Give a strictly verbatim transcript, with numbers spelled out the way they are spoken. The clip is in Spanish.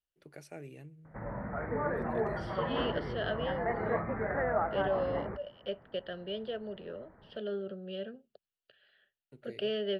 ¿Tu casa habían mascotas? Sí, o sea, había uno, pero es que también ya murió, se lo durmieron, Ok. porque